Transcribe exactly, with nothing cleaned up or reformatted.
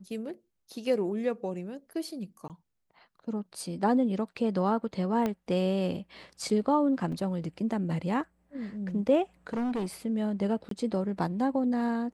힘을 기계로 올려버리면 끝이니까. 그렇지. 나는 이렇게 너하고 대화할 때 즐거운 감정을 느낀단 말이야. 응, 응. 근데 그런 게 있으면 내가 굳이 너를 만나거나